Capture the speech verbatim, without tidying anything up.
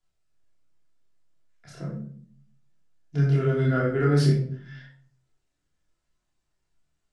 Está dentro de lo que cabe, creo que sí.